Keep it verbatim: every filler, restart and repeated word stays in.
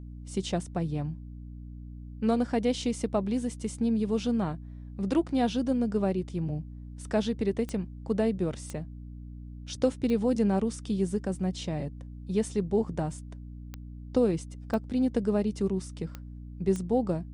сейчас поем». Но находящаяся поблизости с ним его жена вдруг неожиданно говорит ему: «Скажи перед этим, куда и бёрся», что в переводе на русский язык означает «если Бог даст». То есть, как принято говорить у русских, без Бога